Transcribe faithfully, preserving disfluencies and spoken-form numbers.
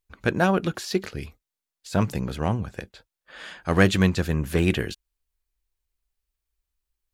but now it looked sickly. Something was wrong with it. A regiment of invaders